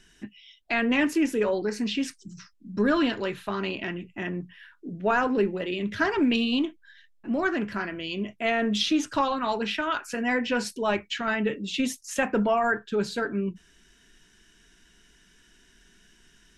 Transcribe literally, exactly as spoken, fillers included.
And Nancy's the oldest, and she's brilliantly funny and, and wildly witty and kind of mean, more than kind of mean. And she's calling all the shots, and they're just like trying to, she's set the bar to a certain